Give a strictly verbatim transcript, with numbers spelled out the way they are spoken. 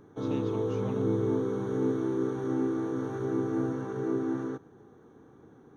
Se soluciona.